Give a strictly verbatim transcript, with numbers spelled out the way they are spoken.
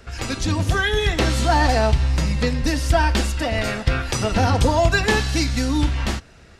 The two friends laugh, even this I can stand, but I wanna keep you.